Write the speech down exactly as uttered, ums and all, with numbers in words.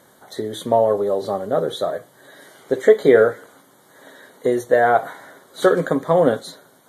to smaller wheels on another side. The trick here is that certain components